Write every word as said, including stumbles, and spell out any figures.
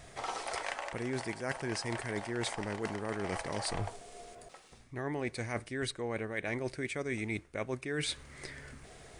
But I used exactly the same kind of gears for my wooden router lift also. Normally, to have gears go at a right angle to each other, you need bevel gears.